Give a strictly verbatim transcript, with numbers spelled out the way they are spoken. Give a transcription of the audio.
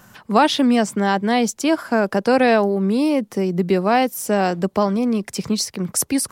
Ваша местная одна из тех, которая умеет и добивается дополнений к техническим к списку